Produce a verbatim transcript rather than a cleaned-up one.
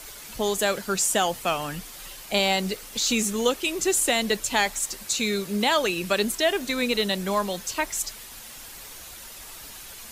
pulls out her cell phone, and she's looking to send a text to Nellie, but instead of doing it in a normal text